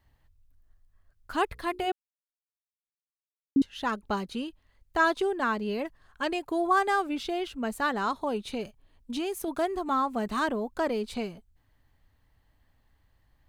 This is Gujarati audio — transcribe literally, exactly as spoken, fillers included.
ખટખટે શાકભાજી, તાજું નારિયેળ અને ગોવાના વિશેષ મસાલા હોય છે જે સુગંધમાં વધારો કરે છે.